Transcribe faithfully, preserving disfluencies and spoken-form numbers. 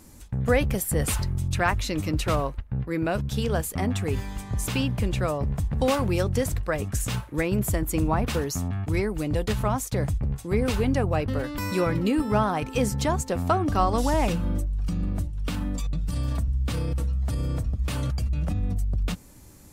brake assist, traction control, remote keyless entry, speed control, four-wheel disc brakes, rain-sensing wipers, rear window defroster, rear window wiper. Your new ride is just a phone call away.